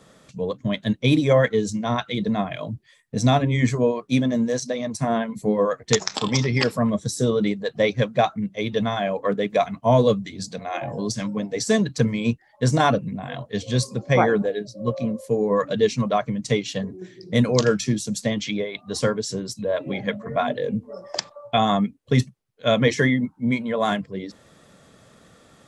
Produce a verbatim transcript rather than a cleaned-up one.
bullet point. An A D R is not a denial. It's not unusual, even in this day and time, for, to, for me to hear from a facility that they have gotten a denial or they've gotten all of these denials. And when they send it to me, it's not a denial. It's just the payer right. that is looking for additional documentation in order to substantiate the services that we have provided. Um, please uh, make sure you mute your line, please.